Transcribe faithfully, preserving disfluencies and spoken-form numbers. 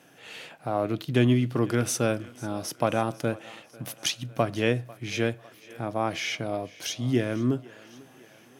Do té daňové progrese spadáte v případě, že váš příjem